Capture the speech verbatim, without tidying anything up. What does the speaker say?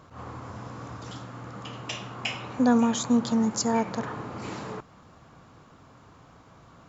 домашний кинотеатр